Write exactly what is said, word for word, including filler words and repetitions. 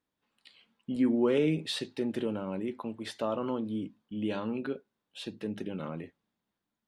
Gli Wei settentrionali conquistarono gli Liang settentrionali.